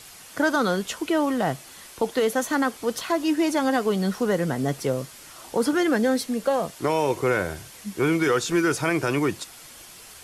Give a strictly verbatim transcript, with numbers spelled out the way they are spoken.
그러던 어느 초겨울날 복도에서 산악부 차기 회장을 하고 있는 후배를 만났죠. 어, 선배님 안녕하십니까? 어, 그래. 요즘도 열심히들 산행 다니고 있지.